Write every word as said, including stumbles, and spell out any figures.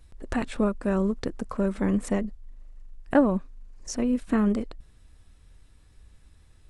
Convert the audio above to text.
The Patchwork Girl looked at the clover and said, "Oh, so you've found it."